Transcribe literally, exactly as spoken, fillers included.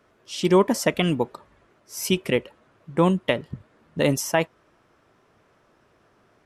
She wrote a second book, "Secret, Don't Tell: The Encyclopedia